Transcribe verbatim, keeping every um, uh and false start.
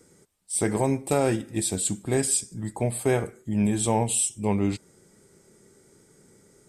Sa grande taille et sa souplesse lui confèrent une aisance dans le jeu.